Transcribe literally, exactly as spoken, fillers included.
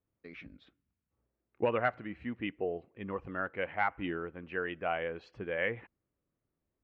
stations. Well, there have to be few people in North America happier than Jerry Dias today.